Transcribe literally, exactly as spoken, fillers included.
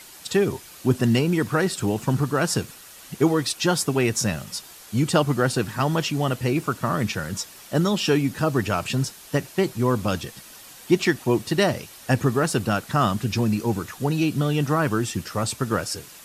too, with the Name Your Price tool from Progressive. It works just the way it sounds. You tell Progressive how much you want to pay for car insurance, and they'll show you coverage options that fit your budget. Get your quote today at Progressive dot com to join the over twenty-eight million drivers who trust Progressive.